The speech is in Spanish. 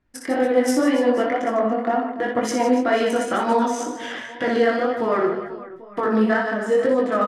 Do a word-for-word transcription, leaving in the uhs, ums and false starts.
Es que regreso y no encuentro trabajo acá. De por sí en mi país estamos peleando por, por migajas. Yo tengo trabajo